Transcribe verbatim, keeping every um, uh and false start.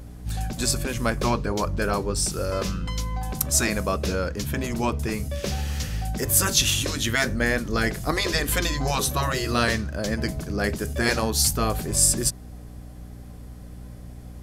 Just to finish my thought that, that I was um, saying about the Infinity War thing, it's such a huge event, man. Like, I mean, the Infinity War storyline uh, and the like the Thanos stuff is is